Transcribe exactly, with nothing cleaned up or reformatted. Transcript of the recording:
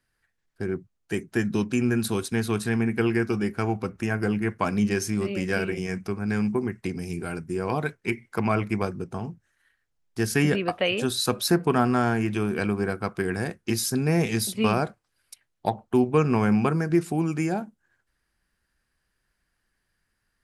फिर देखते दो तीन दिन सोचने सोचने में निकल गए, तो देखा वो पत्तियां गल के पानी जैसी अरे होती जा अरे। रही हैं, तो मैंने उनको मिट्टी में ही गाड़ दिया। और एक कमाल की बात बताऊं, जैसे ये जी अ- बताइए। जो सबसे पुराना ये जो एलोवेरा का पेड़ है, इसने इस जी। बार अक्टूबर नवंबर में भी फूल दिया।